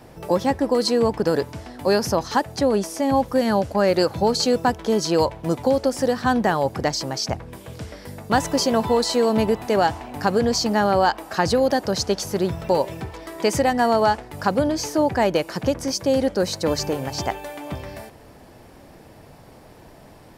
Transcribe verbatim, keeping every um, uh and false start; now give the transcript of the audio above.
ごひゃくごじゅうおくドル、およそはっちょうせんおくえんを超える報酬パッケージを無効とする判断を下しました。マスク氏の報酬をめぐっては、株主側は過剰だと指摘する一方、テスラ側は株主総会で可決していると主張していました。